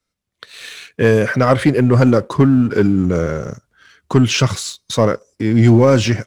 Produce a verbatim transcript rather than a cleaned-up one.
آآ إحنا عارفين إنه هلأ كل ال كل شخص صار يواجه